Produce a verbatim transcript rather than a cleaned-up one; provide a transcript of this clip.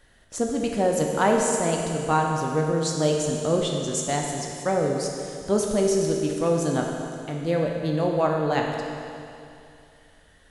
Simply because if ice sank to the bottoms of rivers, lakes, and oceans as fast as it froze, those places would be frozen up, and there would be no water left.